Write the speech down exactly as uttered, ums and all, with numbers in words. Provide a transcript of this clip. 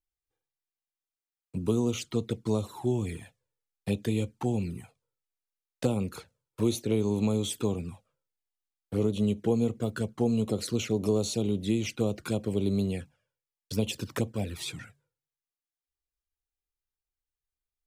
Было что-то плохое, это я помню. Танк выстрелил в мою сторону. Вроде не помер, пока помню, как слышал голоса людей, что откапывали меня. Значит, откопали все же.